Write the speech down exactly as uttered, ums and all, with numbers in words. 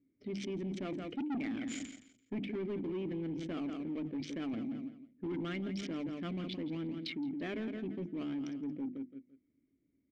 who see themselves kicking ass, who truly believe in themselves and what they're selling, who remind themselves how much they want to better people's lives with their